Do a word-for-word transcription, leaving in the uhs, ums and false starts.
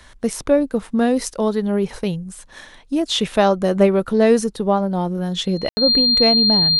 They spoke of most ordinary things, yet she felt that they were closer to one another than she had ever been to any man.